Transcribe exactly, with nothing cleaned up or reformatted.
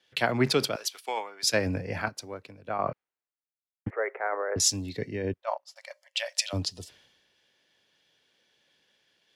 And we talked about this before. We were saying that it had to work in the dark. Infrared cameras, and you got your dots that get projected onto the.